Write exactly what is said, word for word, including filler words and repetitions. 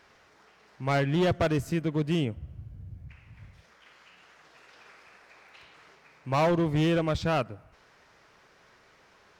Marli Aparecida Godinho. Mauro Vieira Machado.